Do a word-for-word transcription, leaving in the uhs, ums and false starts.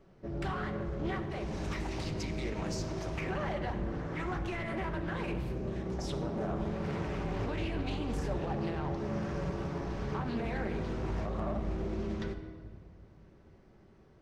Not nothing. I can deviate myself. Good. You're lucky I didn't have a knife. So what now? What do you mean, so what now? I'm married. Uh-huh.